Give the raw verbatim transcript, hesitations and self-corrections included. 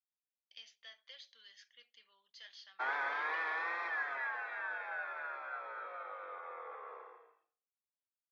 Ez da testu deskriptibo hutsal samar.